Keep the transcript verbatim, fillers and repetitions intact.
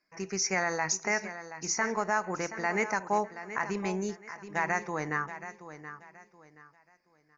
artifiziala laster izango da gure planetako adimenik garatuena.